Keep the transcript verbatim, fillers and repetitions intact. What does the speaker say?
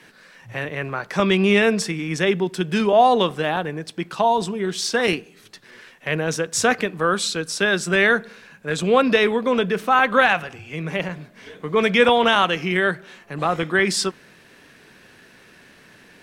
And, and my coming ins, He's able to do all of that, and it's because we are saved. And as that second verse, it says there, there's one day we're going to defy gravity, amen. We're going to get on out of here, and by the grace of